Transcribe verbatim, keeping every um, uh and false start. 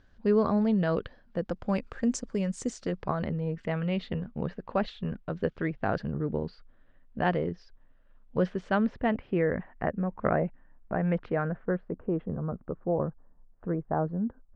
We will only note that the point principally insisted upon in the examination was the question of the three thousand rubles. That is, was the sum spent here at Mokroe by Mitya on the first occasion a month before three thousand